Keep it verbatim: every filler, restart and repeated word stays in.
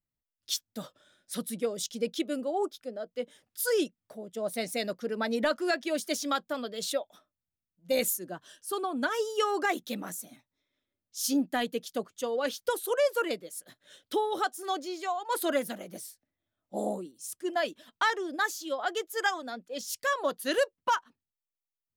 きっと卒業式で気分が大きくなってつい校長先生の車に落書きをしてしまったのでしょう。ですがその内容がいけません。身体的特徴は人それぞれです。頭髪の事情もそれぞれです。多い少ないあるなしをあげつらうなんてしかもつるっぱ。